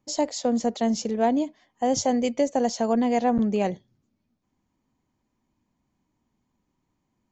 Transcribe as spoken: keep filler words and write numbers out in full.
saxons de Transsilvània ha descendit des de la Segona Guerra Mundial.